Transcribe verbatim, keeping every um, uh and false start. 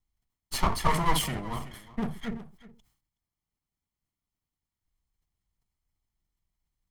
敲敲出个曲吗？